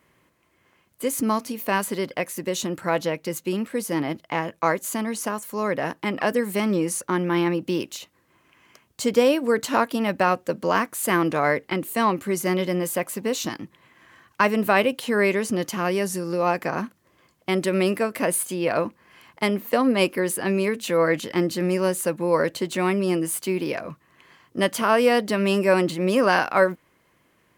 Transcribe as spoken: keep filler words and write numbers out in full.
This multifaceted exhibition project is being presented at Art Center South Florida and other venues on Miami Beach. Today, we're talking about the Black sound art and film presented in this exhibition. I've invited curators Natalia Zuluaga and Domingo Castillo and filmmakers Amir George and Jamila Sabur to join me in the studio. Natalia, Domingo, and Jamila are